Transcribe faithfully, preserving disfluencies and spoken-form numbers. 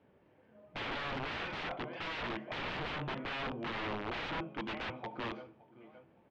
Uh, we just have to tell all the people who want to become hawkers.